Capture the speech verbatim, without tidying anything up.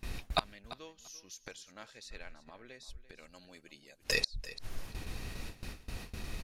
A menudo sus personajes eran amables pero no muy brillantes.